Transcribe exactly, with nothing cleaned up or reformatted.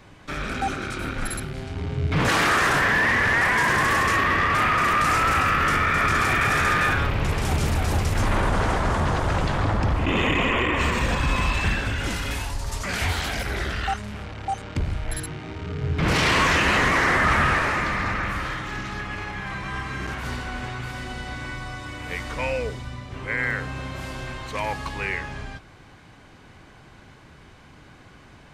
There. It's all clear.